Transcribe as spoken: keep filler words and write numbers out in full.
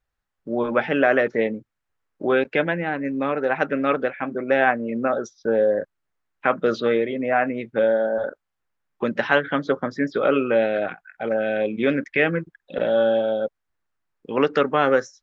وبحل عليها تاني. وكمان يعني النهارده لحد النهارده الحمد لله يعني ناقص آه، حبة صغيرين يعني. فكنت حل خمسة وخمسين سؤال آه، على اليونت كامل، آه، غلطت أربعة بس.